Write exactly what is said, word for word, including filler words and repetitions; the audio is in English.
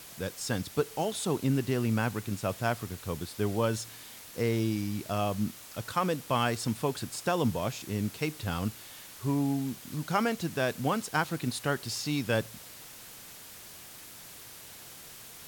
that sense. But also in the Daily Maverick in South Africa, Cobus, there was a um, a comment by some folks at Stellenbosch in Cape Town who who commented that once Africans start to see that